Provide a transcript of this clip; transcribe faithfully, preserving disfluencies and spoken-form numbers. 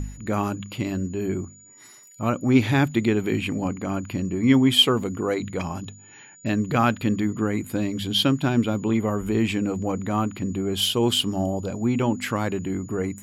God can do. Uh, we have to get a vision of what God can do. You know, we serve a great God, and God can do great things. And sometimes I believe our vision of what God can do is so small that we don't try to do great